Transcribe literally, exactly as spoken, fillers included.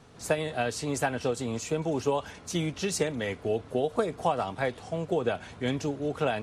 三呃星期三的时候进行宣布说，基于之前美国国会跨党派通过的援助乌克兰